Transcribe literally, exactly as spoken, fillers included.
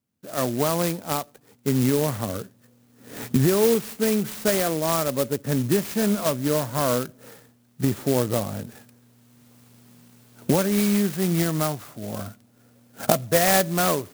are welling up in your heart. Those things say a lot about the condition of your heart before God. What are you using your mouth for? A bad mouth